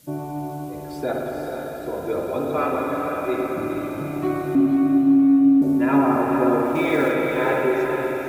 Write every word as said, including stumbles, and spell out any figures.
Accepts. So I'll do it one time like that. Now I'll go here and add this